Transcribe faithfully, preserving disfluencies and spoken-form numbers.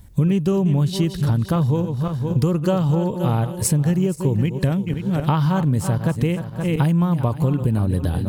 ᱩᱱᱤ ᱫᱚ ᱢᱚᱥᱡᱤᱫ, ᱠᱷᱟᱱᱠᱟᱦᱚ, ᱫᱚᱨᱜᱟᱦᱚ ᱟᱨ ᱥᱟᱸᱜᱷᱟᱨᱤᱭᱟᱹ ᱠᱚ ᱢᱤᱫᱴᱟᱝ ᱟᱦᱟᱨ ᱢᱮᱥᱟ ᱠᱟᱛᱮ ᱟᱭᱢᱟ ᱵᱟᱠᱷᱳᱞ ᱵᱮᱱᱟᱣ ᱞᱮᱫᱟ ᱾